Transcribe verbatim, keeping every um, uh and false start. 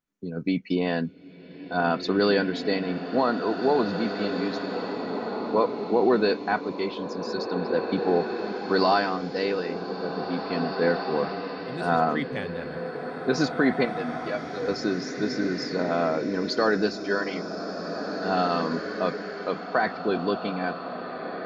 you know, V P N. Uh, so really understanding, one, what was V P N used for? What, what were the applications and systems that people rely on daily that the V P N is there for? And this um, is pre-pandemic. This is pre-pandemic, yeah. This is, this is uh, you know, we started this journey um, of, of practically looking at